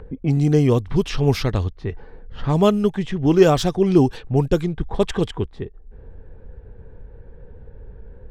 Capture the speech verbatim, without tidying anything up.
ইঞ্জিনে এই অদ্ভুত সমস্যাটা হচ্ছে। সামান্য কিছু বলে আশা করলেও মনটা কিন্তু খচখচ করছে।